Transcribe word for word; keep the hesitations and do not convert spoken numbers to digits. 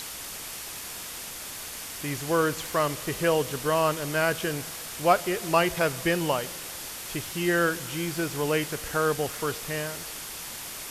These words from Kahil Gibran, imagine what it might have been like to hear Jesus relate a parable firsthand.